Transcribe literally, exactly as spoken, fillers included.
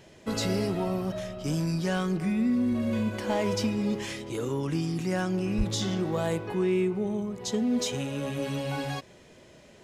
借我阴阳与太极，有力量一直外归我真情。